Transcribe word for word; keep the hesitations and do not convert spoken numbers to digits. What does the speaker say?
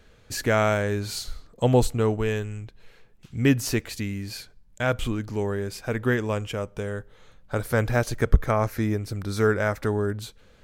skies, almost no wind, mid sixties, absolutely glorious. Had a great lunch out there. Had a fantastic cup of coffee and some dessert afterwards.